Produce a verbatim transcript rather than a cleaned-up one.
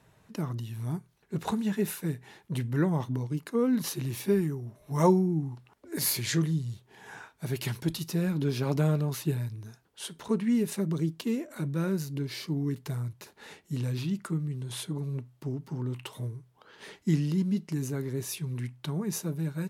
tardive. Hein. Le premier effet du blanc arboricole, c'est l'effet « waouh ». C'est joli, avec un petit air de jardin à l'ancienne. Ce produit est fabriqué à base de chaux éteintes. Il agit comme une seconde peau pour le tronc. Il limite les agressions du temps et s'avère être